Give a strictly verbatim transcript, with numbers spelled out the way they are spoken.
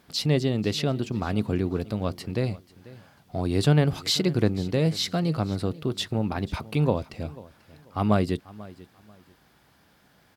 친해지는데 시간도 좀 많이 걸리고 그랬던 것 같은데 어, 예전에는 확실히 그랬는데 시간이 가면서 또 지금은 많이 바뀐 것 같아요. 아마 이제